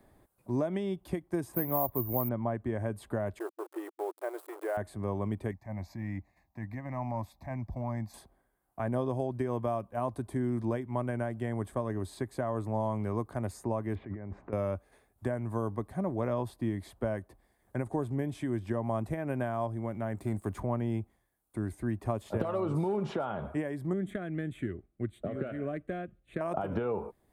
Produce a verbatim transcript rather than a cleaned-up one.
Let me kick this thing off with one that might be a head scratcher for people. Tennessee, Jacksonville. Let me take Tennessee. They're giving almost ten points. I know the whole deal about altitude, late Monday night game, which felt like it was six hours long. They look kind of sluggish against uh, Denver, but kind of what else do you expect? And, of course, Minshew is Joe Montana now. He went nineteen for twenty through three touchdowns. I thought it was moonshine. Yeah, he's moonshine Minshew. Which do, okay. you, do you like that? Shout out to I do.